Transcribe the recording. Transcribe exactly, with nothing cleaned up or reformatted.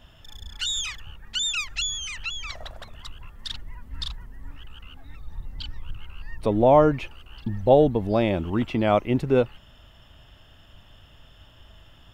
It's a large bulb of land reaching out into the